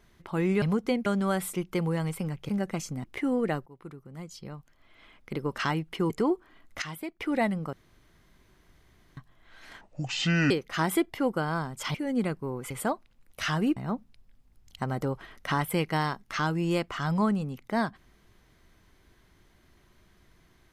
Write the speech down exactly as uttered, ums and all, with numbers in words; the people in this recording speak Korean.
벌려 잘못된 뼈 놓았을 때 모양을 생각해 생각하시나 표라고 부르곤 하지요. 그리고 가위표도 가세표라는 것. 혹시 가세표가 자표현이라고 해서 가위요? 아마도 가세가 가위의 방언이니까